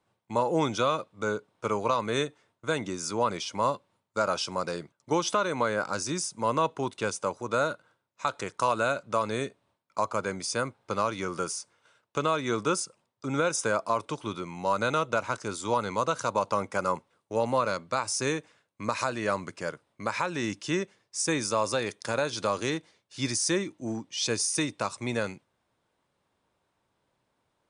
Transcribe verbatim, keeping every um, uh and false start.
Ma onca bi programê vengê ziwanê şima vera şima deyim. Goştarê me yê ezîz mana podcasta xwe de heqê qale danê akademisyen Pınar Yıldız. Pınar Yıldız Üniversiteya Artuklu de manena derheqê ziwanê me de xebatan kenam. Wa mare behsê meheliyan bikir. Mehelleyê ki sey zazayê Qerecdağê hîrsey û şeşsey texmînen